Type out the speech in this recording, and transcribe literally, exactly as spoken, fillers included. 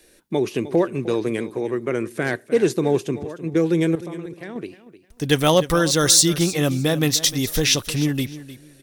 most important building in Coburg, but in fact, it is the most important building in Northumberland County. The developers are seeking an amendment to the official community